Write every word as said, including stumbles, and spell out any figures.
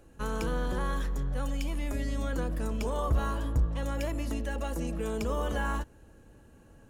Ah, tell me if you really wanna come over. And my baby sweet up as the granola.